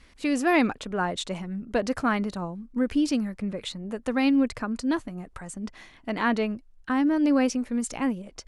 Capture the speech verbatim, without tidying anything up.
She was very much obliged to him, but declined it all, repeating her conviction that the rain would come to nothing at present, and adding, "I am only waiting for Mister Elliot.